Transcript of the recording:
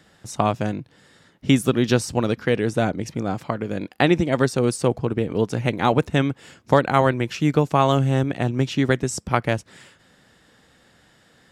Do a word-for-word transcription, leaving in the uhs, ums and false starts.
off, and he's literally just one of the creators that makes me laugh harder than anything ever. So it's so cool to be able to hang out with him for an hour, and make sure you go follow him and make sure you rate this podcast